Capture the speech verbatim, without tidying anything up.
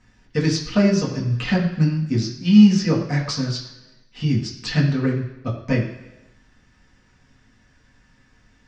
If his place of encampment is easy of access, he is tendering a bait.